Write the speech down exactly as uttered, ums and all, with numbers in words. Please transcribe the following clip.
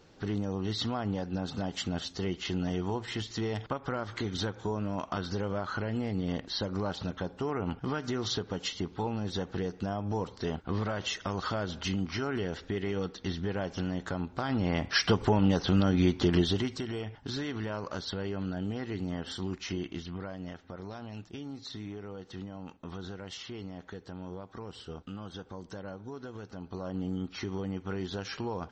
принял весьма неоднозначно встреченные в обществе поправки к закону о здравоохранении, согласно которым вводился почти полный запрет на аборты. Врач Алхаз Джинджолия в период избирательной кампании, что помнят многие телезрители, заявлял о своем намерении в случае избрания в парламент инициировать в нем возвращение к этому вопросу, но за полтора года в этом плане ничего не произошло.